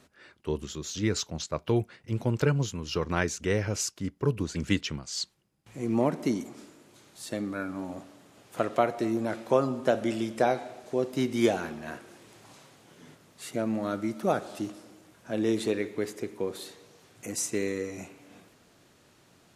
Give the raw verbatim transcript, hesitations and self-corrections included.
Todos os dias, constatou, encontramos nos jornais guerras que produzem vítimas. I morti sembrano far parte di una contabilità quotidiana. Siamo abituati a leggere queste cose e se